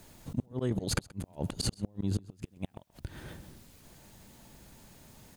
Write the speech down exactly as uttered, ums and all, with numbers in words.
more labels involved, so more music was getting out.